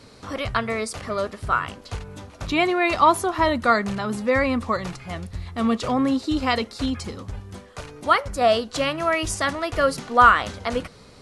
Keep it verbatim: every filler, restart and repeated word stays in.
put it under his pillow to find. January also had a garden that was very important to him, and which only he had a key to. One day, January suddenly goes blind and becomes